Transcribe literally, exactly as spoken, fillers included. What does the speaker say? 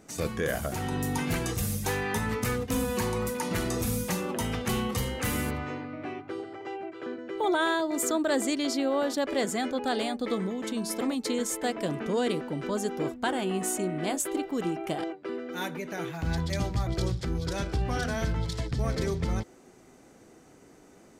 essa terra. Olá, o Som Brasília de hoje apresenta o talento do multi-instrumentista, cantor e compositor paraense Mestre Curica. A guitarra é uma cultura do Pará, quando eu canto.